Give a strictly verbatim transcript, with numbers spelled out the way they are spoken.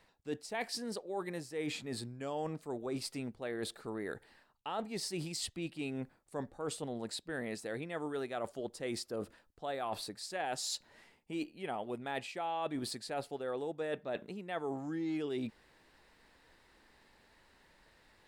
The Texans organization is known for wasting players' career. Obviously, he's speaking from personal experience there. He never really got a full taste of playoff success. He, you know, with Matt Schaub, he was successful there a little bit, but he never really